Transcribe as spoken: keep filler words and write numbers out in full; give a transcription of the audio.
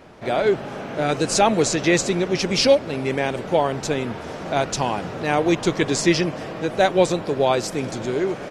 Go uh, that some were suggesting that we should be shortening the amount of quarantine uh, time. Now, we took a decision that that wasn't the wise thing to do.